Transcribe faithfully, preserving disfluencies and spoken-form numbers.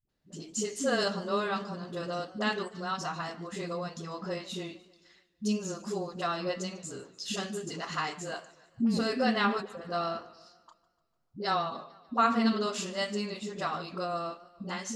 其其次，很多人可能觉得单独抚养小孩不是一个问题，我可以去精子库找一个精子生自己的孩子，所以更加会觉得要花费那么多时间精力去找一个男性